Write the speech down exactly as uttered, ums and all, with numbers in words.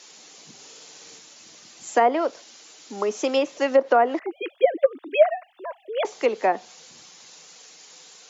Салют, мы семейство виртуальных ассистентов Сбера, нас несколько.